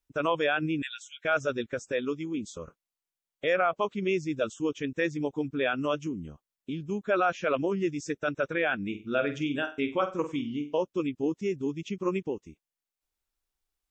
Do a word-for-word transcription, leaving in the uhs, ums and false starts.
novantanove anni nella sua casa del castello di Windsor. Era a pochi mesi dal suo centesimo compleanno a giugno. Il duca lascia la moglie di settantatré anni, la regina, e quattro figli, otto nipoti e dodici pronipoti.